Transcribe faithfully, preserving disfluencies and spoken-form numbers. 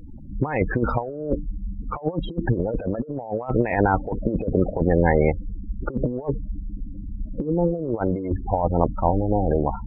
ไม่คือเขาเขาก็คิดถึงแล้วแต่ไม่ได้มองว่าในอนาคตกูจะเป็นคนยังไงคือกูว่ากูไม่ไม่มีวันดีพอสำหรับเขาแน่ๆเลยว่ะ